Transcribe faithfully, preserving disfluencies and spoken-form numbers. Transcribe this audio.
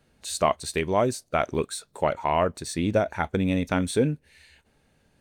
start to stabilize. That looks quite hard to see that happening anytime soon.